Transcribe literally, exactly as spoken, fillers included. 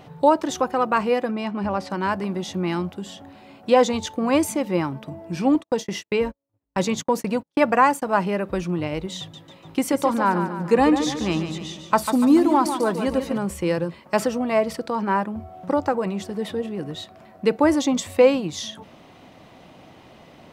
outras com aquela barreira mesmo relacionada a investimentos. E a gente, com esse evento, junto com a X P, a gente conseguiu quebrar essa barreira com as mulheres, que se tornaram grandes clientes, assumiram a sua vida financeira. Essas mulheres se tornaram protagonistas das suas vidas. Depois a gente fez